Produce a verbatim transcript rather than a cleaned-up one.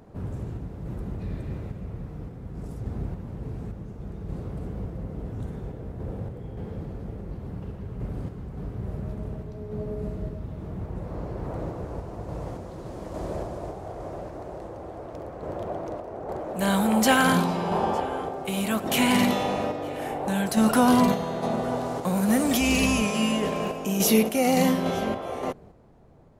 나 혼자 이렇게 널 두고 오는 길 잊을게.